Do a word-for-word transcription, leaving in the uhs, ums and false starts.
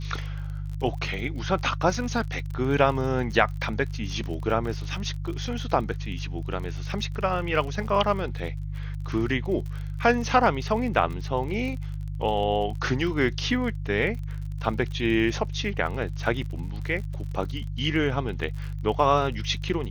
오케이. 우선 닭가슴살 백 그램은 약 단백질 이십오 그램에서 삼십 그램, 순수 단백질 이십오 그램에서 삼십 그램이라고 생각을 하면 돼. 그리고 한 사람이, 성인 남성이 어, 근육을 키울 때 단백질 섭취량은 자기 몸무게 곱하기 이를 하면 돼. 너가 육십 킬로그램니까